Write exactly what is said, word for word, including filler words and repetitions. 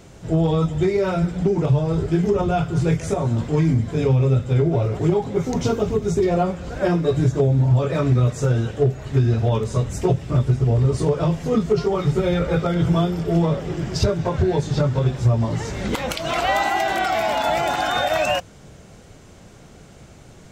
Och det borde ha, vi borde ha lärt oss läxan och inte göra detta i år. Och jag kommer fortsätta protestera ända tills de har ändrat sig och vi har satt stopp med festivalen. Så jag har full förståelse för ett engagemang och kämpa på, så kämpar vi tillsammans.